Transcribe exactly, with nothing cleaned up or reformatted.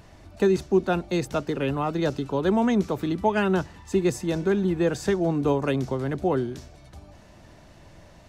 que disputan esta terreno adriático. De momento, Filippo Ganna sigue siendo el líder, segundo Renko Evenepoel.